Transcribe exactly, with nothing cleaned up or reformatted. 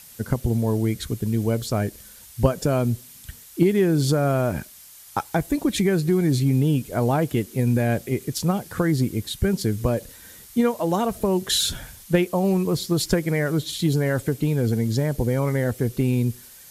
a couple of more weeks with the new website. But um, it is, uh, I think what you guys are doing is unique. I like it in that it's not crazy expensive, but, you know, a lot of folks, they own, let's let's take an A R, let's just use an A R fifteen as an example. They own an A R fifteen.